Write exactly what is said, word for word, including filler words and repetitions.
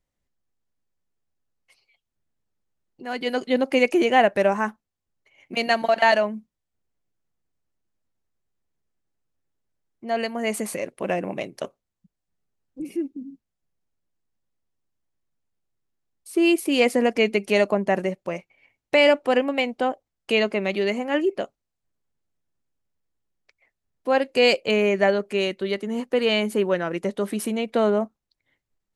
No, yo no, yo no quería que llegara, pero ajá, me enamoraron. No hablemos de ese ser por el momento. Sí, sí, eso es lo que te quiero contar después. Pero por el momento quiero que me ayudes en alguito. Porque eh, dado que tú ya tienes experiencia y bueno, abriste tu oficina y todo,